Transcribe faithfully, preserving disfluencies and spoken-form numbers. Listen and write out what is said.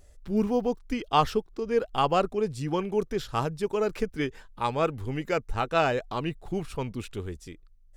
পূর্ববর্তী আসক্তদের আবার করে জীবন গড়তে সাহায্য করার ক্ষেত্রে আমার ভূমিকা থাকায় আমি খুব সন্তুষ্ট হয়েছি।